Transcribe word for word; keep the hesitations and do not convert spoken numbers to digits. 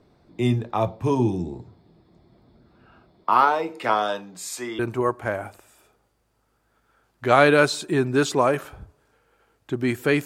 in a pool. I can see into our path. Guide us in this life to be faithful